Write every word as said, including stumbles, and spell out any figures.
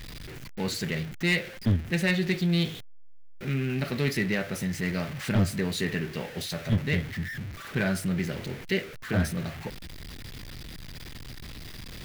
オーストリア行って、うん、で最終的にうんなんかドイツで出会った先生がフランスで教えてるとおっしゃったので、うん、フランスのビザを取ってフランスの学校